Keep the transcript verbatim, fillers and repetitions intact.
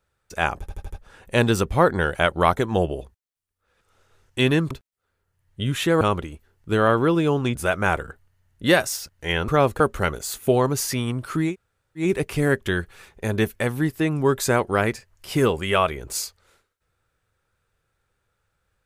app and is a partner at Rocket Mobile. In Imp, you share comedy. There are really only that matter. Yes, and improv premise, form a scene, create, create a character, and if everything works out right, kill the audience.